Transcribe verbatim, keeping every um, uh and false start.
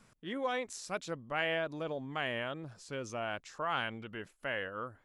"You ain't such a bad little man," says I, trying to be fair.